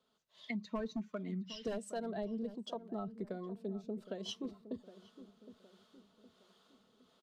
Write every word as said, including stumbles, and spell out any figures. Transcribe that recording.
Enttäuschend von ihm. Der ist seinem eigentlichen Job nachgegangen, finde ich schon frech.